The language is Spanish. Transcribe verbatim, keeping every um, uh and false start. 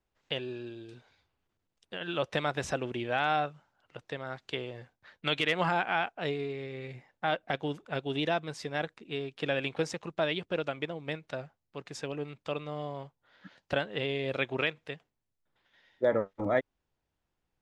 el, los temas de salubridad, los temas que no queremos a- a- eh, a- acu- acudir a mencionar que, que la delincuencia es culpa de ellos, pero también aumenta porque se vuelve un entorno tra- eh, recurrente. Claro,